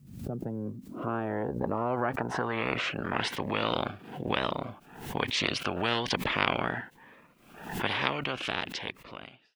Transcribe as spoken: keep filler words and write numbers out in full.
something higher than all reconciliation was the will, will, which is the will to power. But how doth that take place?